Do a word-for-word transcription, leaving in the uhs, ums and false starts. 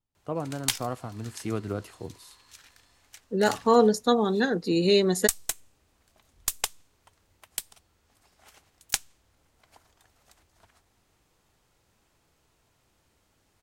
طبعا ده انا مش هعرف اعمله في سيوة دلوقتي خالص. لا خالص طبعا، لا دي هي مسافة.